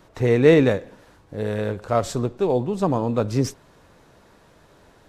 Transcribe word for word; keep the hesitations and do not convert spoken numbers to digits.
T L ile e, karşılıklı olduğu zaman onda cins